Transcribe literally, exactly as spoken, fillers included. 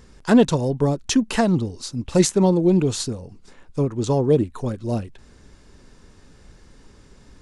Anatole brought two candles and placed them on the window sill, though it was already quite light.